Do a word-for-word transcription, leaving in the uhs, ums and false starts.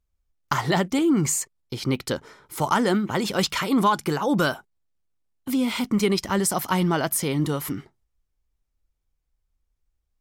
Allerdings, ich nickte, vor allem, weil ich euch kein Wort glaube. Wir hätten dir nicht alles auf einmal erzählen dürfen.